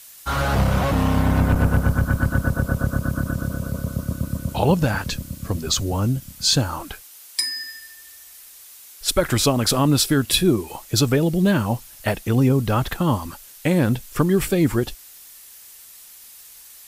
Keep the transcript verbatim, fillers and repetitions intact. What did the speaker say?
All of that from this one sound. Spectrasonic's Omnisphere two is available now at ilio dot com and from your favorite